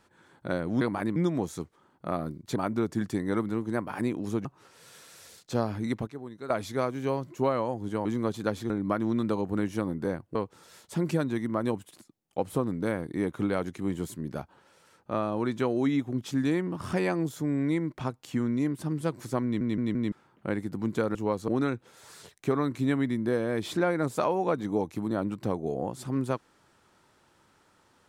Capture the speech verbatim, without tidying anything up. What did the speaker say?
예, 우리가 많이 웃는 모습 아, 제가 만들어 드릴 테니까 여러분들은 그냥 많이 웃어줘. 자, 이게 밖에 보니까 날씨가 아주 저 좋아요. 그죠? 요즘같이 날씨를 많이 웃는다고 보내주셨는데 어, 상쾌한 적이 많이 없, 없었는데 예, 근래 아주 기분이 좋습니다. 아, 우리 저 오이공칠님, 하양숙님, 박기훈님, 삼사구삼님, 님님님 아, 이렇게 또 문자를 좋아서 오늘 결혼 기념일인데 신랑이랑 싸워가지고 기분이 안 좋다고 삼사